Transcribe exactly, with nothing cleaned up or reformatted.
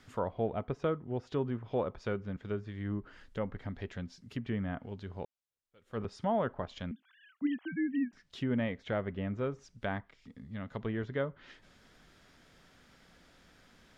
for a whole episode, we'll still do whole episodes. And for those of you who don't become patrons, keep doing that. We'll do whole. But for the smaller questions, we used to do these Q and A extravaganzas back, you know, a couple of years ago.